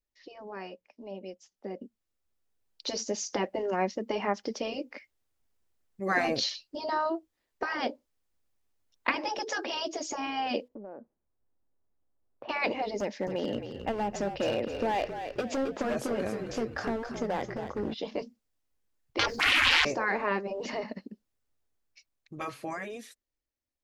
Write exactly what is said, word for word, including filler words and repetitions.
feel like maybe it's the just a step in life that they have to take, Right. which, you know, but I think it's okay to say, look, parenthood isn't for me, and that's okay, but it's important to, to come to that conclusion before you start having to. Before you